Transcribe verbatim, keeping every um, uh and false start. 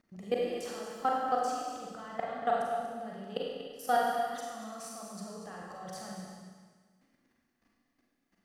धेरै छलफलपछि तुकाराम र सुन्दरीले सरकारसँग सम्झौता गर्छन्।